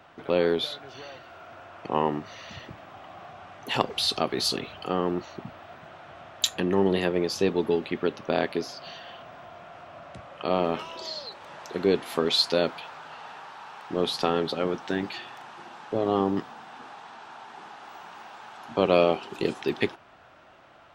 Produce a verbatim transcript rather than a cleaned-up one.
players. Um, helps, obviously. Um, and normally having a stable goalkeeper at the back is uh, a good first step. Most times, I would think. But um, but uh, if they pick